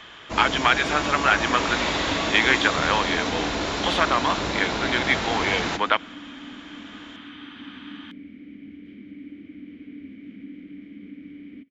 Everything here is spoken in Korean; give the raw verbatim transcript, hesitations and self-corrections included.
아주 많이 산 사람은 아니지만 그런 얘기가 있잖아요. 예, 뭐 허사다마, 예, 그런 얘기도 있고, 예, 뭐 나.